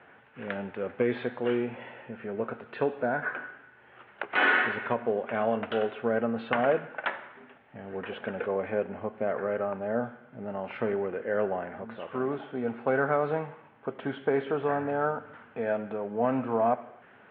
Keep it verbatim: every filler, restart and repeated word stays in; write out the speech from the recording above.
And uh, basically, if you look at the tilt back, there's a couple Allen bolts right on the side. And we're just going to go ahead and hook that right on there. And then I'll show you where the airline hooks up. Screws for the inflator housing. Put two spacers on there and uh, one drop